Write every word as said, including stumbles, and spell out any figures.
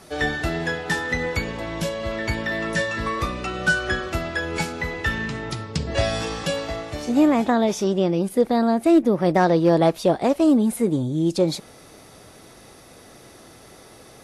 时间来到了十一点零四分了，再度回到了 You Live Show F M 零四点一正式。